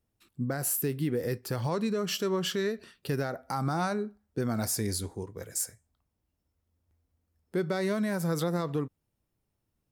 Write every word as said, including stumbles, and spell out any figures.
بستگی به اتحادی داشته باشه که در عمل به منصه ظهور برسه. به بیانی از حضرت عبدال